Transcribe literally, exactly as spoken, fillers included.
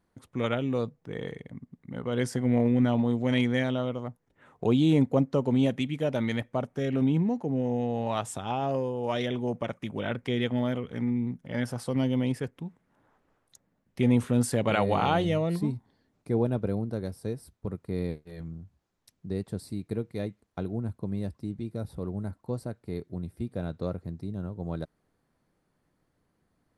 explorarlo, te- me parece como una muy buena idea, la verdad. Oye, y en cuanto a comida típica, ¿también es parte de lo mismo, como asado? ¿Hay algo particular que debería comer en, en esa zona que me dices tú? ¿Tiene influencia paraguaya Eh, o algo? sí, qué buena pregunta que haces, porque em, de hecho sí, creo que hay algunas comidas típicas o algunas cosas que unifican a toda Argentina, ¿no? Como el